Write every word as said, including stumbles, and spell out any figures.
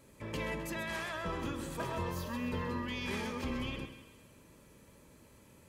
Can't tell the false from the real.